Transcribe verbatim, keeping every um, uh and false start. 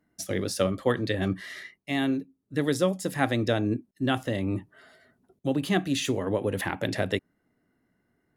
story was so important to him. And the results of having done nothing, well, we can't be sure what would have happened had they